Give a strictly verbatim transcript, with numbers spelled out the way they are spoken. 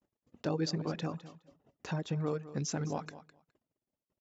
Dalby Singapore Hotel, Tai Ching Road and Simon Walk.